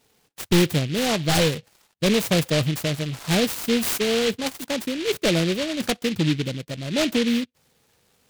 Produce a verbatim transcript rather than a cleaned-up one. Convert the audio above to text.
später mehr, weil, wenn es heißt Dolphins, dann heißt es, äh, ich mache das Ganze hier nicht alleine, sondern ich habe den Tobi wieder mit dabei. Moin Tobi!